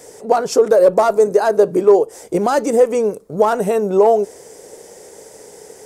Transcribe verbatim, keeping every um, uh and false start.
one shoulder above and the other below. Imagine having one hand long